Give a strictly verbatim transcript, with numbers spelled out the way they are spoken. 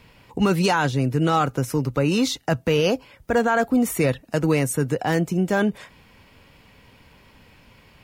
Uma viagem de norte a sul do país, a pé, para dar a conhecer a doença de Huntington,